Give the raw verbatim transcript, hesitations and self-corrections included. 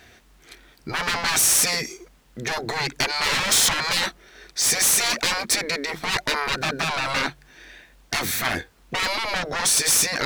nɔnɔmesi dzogoe eneawo sɔna sisi aŋutiɖiɖi ƒe amadede nene eve kple nunogo sisi